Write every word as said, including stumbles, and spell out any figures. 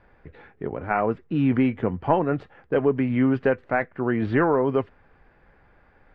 It would house E V components that would be used at Factory Zero, the